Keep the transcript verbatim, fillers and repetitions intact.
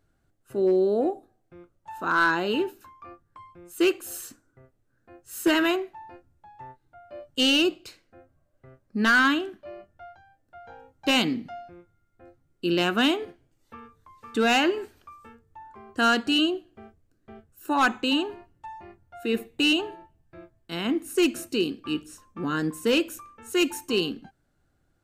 four, five, six, seven, eight, nine, ten, eleven, twelve, thirteen, fourteen, fifteen and sixteen. It's one, six, sixteen.